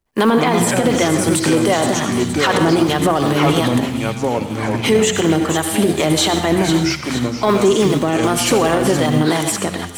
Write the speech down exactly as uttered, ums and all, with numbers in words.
När man älskade den som skulle döda hade man inga valmöjligheter. Hur skulle man kunna fly eller kämpa emot om det innebar att man sårade den man älskade?